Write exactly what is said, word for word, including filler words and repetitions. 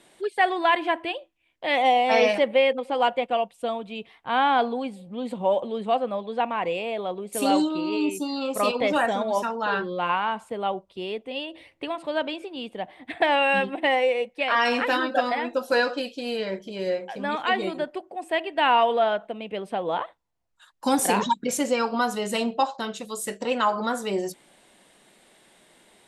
Os celulares já tem? É, é, você É, vê no celular tem aquela opção de ah, luz, luz, ro- luz rosa não, luz amarela, luz sei lá o sim, quê, sim, sim, eu uso essa no proteção meu celular. ocular, sei lá o quê. Tem, tem umas coisas bem sinistras. Que é- Ah, então, ajuda, então, né? então foi eu que, que, que, que me Não, ajuda. ferrei. Tu consegue dar aula também pelo celular? Consigo, Será? já precisei algumas vezes. É importante você treinar algumas vezes.